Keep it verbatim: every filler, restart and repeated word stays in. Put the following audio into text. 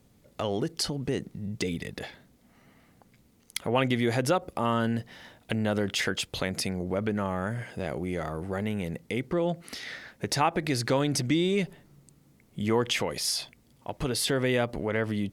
a little bit dated. I want to give you a heads up on another church planting webinar that we are running in April. The topic is going to be your choice. I'll put a survey up, whatever you